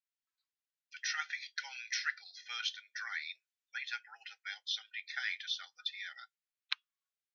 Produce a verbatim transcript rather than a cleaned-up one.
The traffic gone trickle Thurston Drain later brought about some decay to Salvatierra.